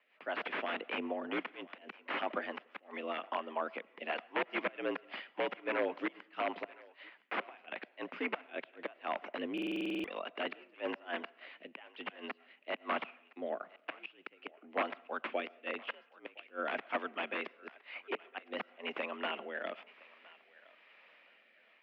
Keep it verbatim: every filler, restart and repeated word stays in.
Press to find a more nutrient-dense, comprehensive formula on the market. It has multivitamins, multi-mineral ingredients complex, probiotics, and prebiotics for gut health, and immediate digestive enzymes, adaptogens, and much more. I usually take it once or twice a day just to make sure I've covered my bases. If I miss anything I'm not aware of.